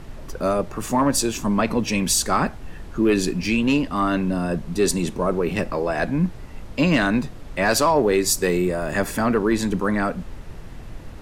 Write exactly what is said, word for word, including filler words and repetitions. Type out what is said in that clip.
uh, performances from Michael James Scott, who is Genie on uh, Disney's Broadway hit Aladdin. And, as always, they uh, have found a reason to bring out